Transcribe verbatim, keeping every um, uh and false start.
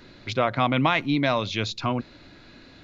dot com. And my email is just Tony